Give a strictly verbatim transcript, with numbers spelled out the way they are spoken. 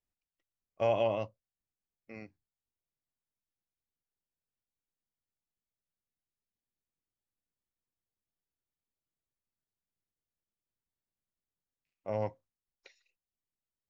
اه اه اه. مم. اه